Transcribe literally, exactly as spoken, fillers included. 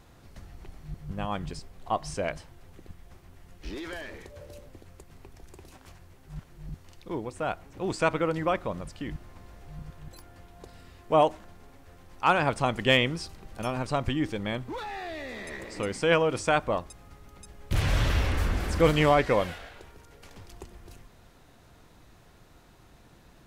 Now I'm just upset. Ooh, what's that? Oh, Sapper got a new icon. That's cute. Well, I don't have time for games, and I don't have time for you, Thin Man. So say hello to Sapper. It's got a new icon.